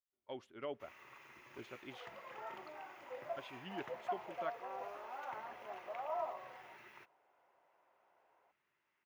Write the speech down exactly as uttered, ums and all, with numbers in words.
Oost-Europa. Dus dat is, als je hier stopcontact